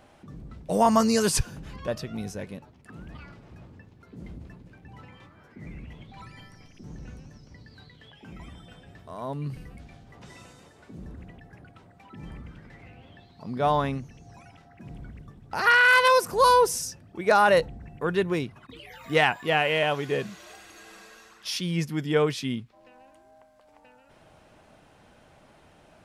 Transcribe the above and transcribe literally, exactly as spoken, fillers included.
Oh, I'm on the other side. That took me a second. Um. I'm going. Ah, that was close. We got it. Or did we? Yeah, yeah, yeah, we did. Cheesed with Yoshi.